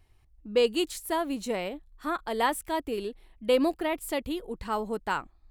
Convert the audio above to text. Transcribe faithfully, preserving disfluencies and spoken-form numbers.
बेगिचचा विजय हा अलास्कातील डेमोक्रॅट्ससाठी उठाव होता.